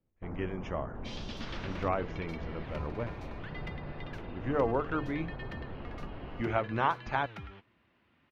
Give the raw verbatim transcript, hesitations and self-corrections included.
and get in charge and drive things in a better way. If you're a worker bee, you have not tapped